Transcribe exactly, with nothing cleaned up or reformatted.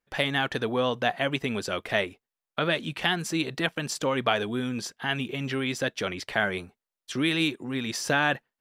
paying out to the world that everything was okay. However, you can see a different story by the wounds and the injuries that Johnny's carrying. It's really, really sad,